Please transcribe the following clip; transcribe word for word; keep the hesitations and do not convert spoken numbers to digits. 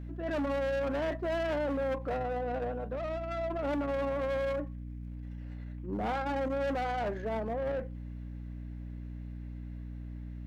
फिर मोने चलो कर दो मनोय ना не нажимай